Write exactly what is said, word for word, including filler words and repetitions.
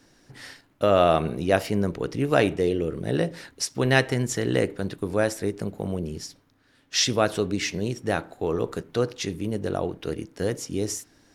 Ea fiind împotriva ideilor mele, spunea: te înțeleg, pentru că voi ați trăit în comunism și v-ați obișnuit de acolo că tot ce vine de la autorități este